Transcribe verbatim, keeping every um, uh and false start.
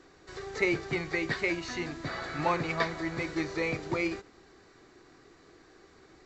taking vacation. Money hungry niggas ain't wait.